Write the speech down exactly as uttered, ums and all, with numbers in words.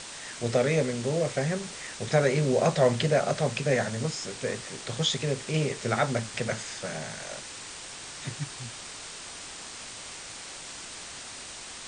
وطريه من جوه، فاهم؟ وابتدى ايه، واطعم كده، اطعم كده يعني. بص ت- ت- تخش كده ايه، تلعب لك كده في